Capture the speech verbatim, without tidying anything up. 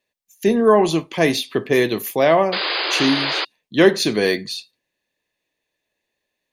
Thin rolls of paste prepared of flour, cheese, yolks of eggs.